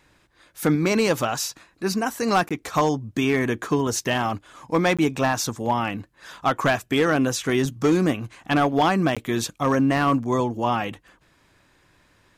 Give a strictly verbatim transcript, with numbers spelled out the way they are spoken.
For many of us, there's nothing like a cold beer to cool us down, or maybe a glass of wine. Our craft beer industry is booming, and our winemakers are renowned worldwide.